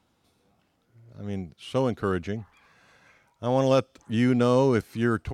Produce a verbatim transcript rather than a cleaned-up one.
I mean, so encouraging. I want to let you know if you're t-